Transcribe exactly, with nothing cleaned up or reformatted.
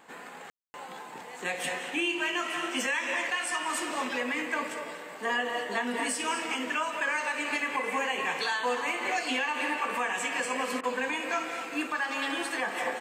Y bueno, si se dan cuenta, somos un complemento. La, la nutrición entró, pero ahora también viene por fuera, hija. Claro. Por dentro y ahora viene por fuera. Así que somos un complemento. Y para la industria,